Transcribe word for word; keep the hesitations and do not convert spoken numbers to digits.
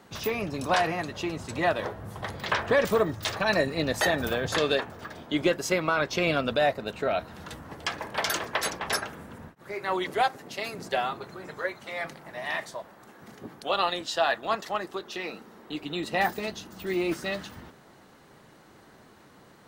chains and glad hand the chains together. Try to put them kind of in the center there so that you get the same amount of chain on the back of the truck. Okay, now we've dropped the chains down between the brake cam and the axle. One on each side, one twenty foot chain. You can use half inch, three eighths inch.